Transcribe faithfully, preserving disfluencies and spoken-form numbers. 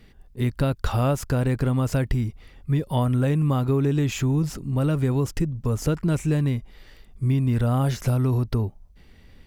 एका खास कार्यक्रमासाठी मी ऑनलाइन मागवलेले शूज मला व्यवस्थित बसत नसल्याने मी निराश झालो होतो.